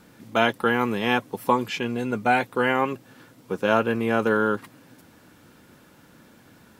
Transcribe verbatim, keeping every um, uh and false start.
background. The app will function in the background without any other